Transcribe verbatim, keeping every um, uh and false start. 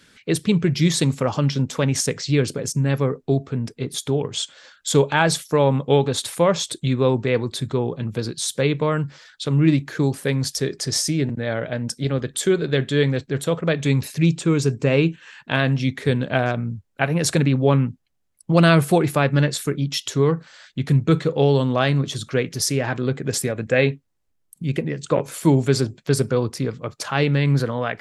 It's been producing for one hundred twenty-six years, but it's never opened its doors. So as from August first, you will be able to go and visit Speyburn. Some really cool things to, to see in there. And, you know, the tour that they're doing, they're, they're talking about doing three tours a day. And you can, um, I think it's going to be one One hour, forty-five minutes for each tour. You can book it all online, which is great to see. I had a look at this the other day. You can, it's got full vis- visibility of, of timings and all that